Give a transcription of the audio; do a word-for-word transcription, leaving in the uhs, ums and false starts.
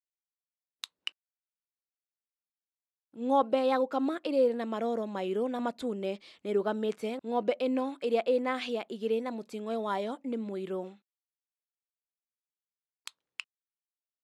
Ng'ombe ya gũkama ĩrĩ na maroro mairũ na matune nĩ ĩrũgamĩte. Ng'ombe ĩno ĩrĩa ĩna hĩa igĩrĩ na mũting'oe wayo nĩ mũirũ.